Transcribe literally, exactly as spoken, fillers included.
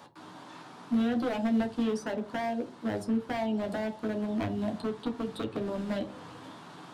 މިއަދު އަހަންނަކީ ސަރުކާރު ވަޒީފާއެއް އަދާ ކުރަނުން އަންނަ ތުއްތު ކުއްޖެއްގެ މަންމައެއް